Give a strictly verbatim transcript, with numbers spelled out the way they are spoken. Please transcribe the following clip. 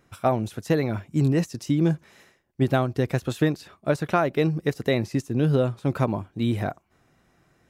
Ravnens fortællinger i næste time. Mit navn det er Kasper Svendt, og jeg er så klar igen efter dagens sidste nyheder, som kommer lige her.